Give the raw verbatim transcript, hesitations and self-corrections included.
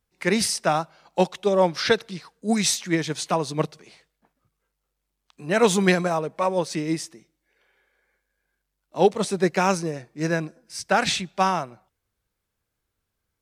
Krista, o ktorom všetkých uisťuje, že vstal z mŕtvych. Nerozumieme, ale Pavol si je istý. A uprostred tej kázne jeden starší pán